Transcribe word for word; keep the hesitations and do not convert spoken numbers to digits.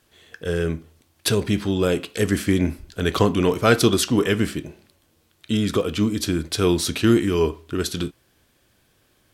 Um, tell people like everything and they can't do no. If I tell the screw everything, he's got a duty to tell security or the rest of the